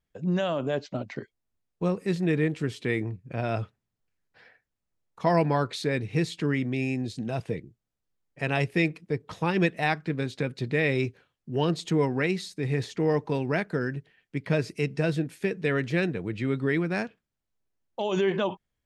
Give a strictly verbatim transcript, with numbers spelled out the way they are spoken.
No, that's not true. Well, isn't it interesting? Uh, Karl Marx said history means nothing. And I think the climate activist of today wants to erase the historical record because it doesn't fit their agenda. Would you agree with that? Oh, there's no